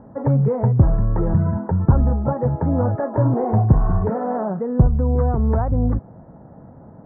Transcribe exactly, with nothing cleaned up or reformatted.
They get yeah. I'm the baddest thing out of the mess. Yeah, they love the way I'm riding.